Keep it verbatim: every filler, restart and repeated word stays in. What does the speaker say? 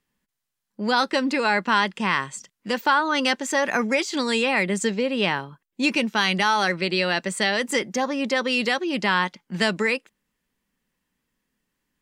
Welcome to our podcast. The following episode originally aired as a video. You can find all our video episodes at w w w dot the break